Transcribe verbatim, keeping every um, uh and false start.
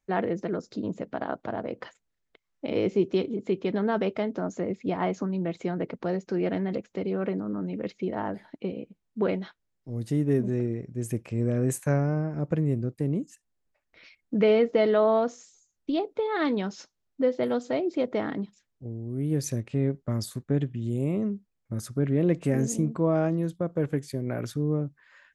desde los quince para, para becas. Eh, si, si tiene una beca, entonces ya es una inversión de que puede estudiar en el exterior en una universidad eh, buena. Oye, ¿y desde, desde qué edad está aprendiendo tenis? Desde los siete años, desde los seis, siete años. Uy, o sea que va súper bien, va súper bien. Le quedan Sí. cinco años para perfeccionar su,